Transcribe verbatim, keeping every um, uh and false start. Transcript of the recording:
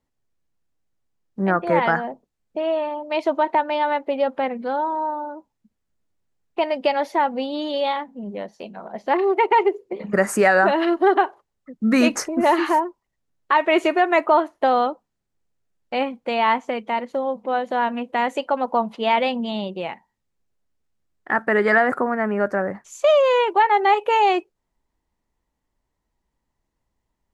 No quepa. ¿Entiendes? Sí, mi supuesta amiga me pidió perdón, que no, que no sabía. Y yo, sí, no vas a saber. Desgraciada. Y Bitch. que, ajá, al principio me costó este, aceptar su, pues, su amistad, así como confiar en ella. Ah, pero ya la ves como una amiga otra vez. Sí, bueno, no es que